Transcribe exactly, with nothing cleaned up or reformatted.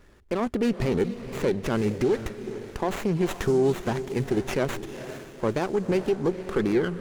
"It ought to be painted," said Johnny Dooit, tossing his tools back into the chest, "for that would make it look prettier.